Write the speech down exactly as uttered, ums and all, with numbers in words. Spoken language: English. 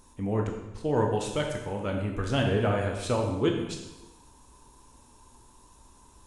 A more deplorable spectacle than he presented I have seldom witnessed.